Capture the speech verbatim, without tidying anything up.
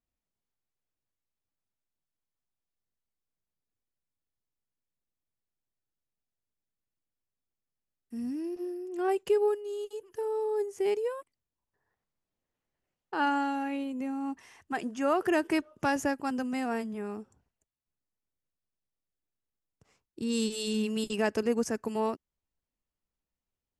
Mm, ay, qué bonito, ¿en serio? Ay, no. Ma- Yo creo que pasa cuando me baño y mi gato le gusta como